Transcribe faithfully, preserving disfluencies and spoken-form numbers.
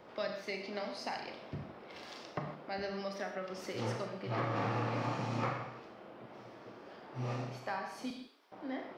pode ser que não saia. Mas eu vou mostrar pra vocês como que ele está assim, né?